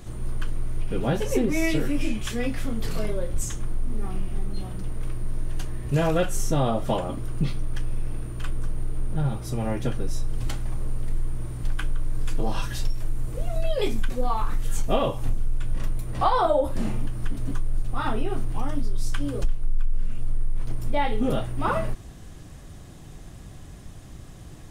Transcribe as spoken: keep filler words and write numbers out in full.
Wait, why does it say weird search? If you could drink from toilets. No, no, no. No, that's uh, Fallout. Oh, someone already took this. It's blocked. What do you mean it's blocked? Oh. Oh! Wow, you have arms of steel. Daddy, Mom?